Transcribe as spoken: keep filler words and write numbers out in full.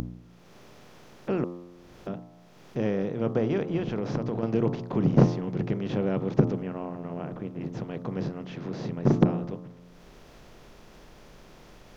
Allora, eh, vabbè, io, io c'ero stato quando ero piccolissimo perché mi ci aveva portato mio nonno, eh, quindi insomma è come se non ci fossi mai stato.